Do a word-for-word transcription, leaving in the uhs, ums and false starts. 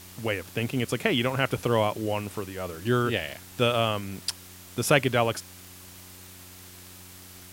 way of thinking. It's like, hey, you don't have to throw out one for the other. You're yeah, yeah. the um, the psychedelics